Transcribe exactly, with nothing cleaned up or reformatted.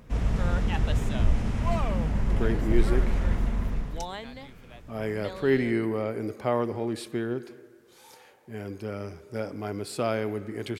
per episode. Whoa! Great music. One. I uh, pray to you uh, in the power of the Holy Spirit, and uh, that my Messiah would be interceding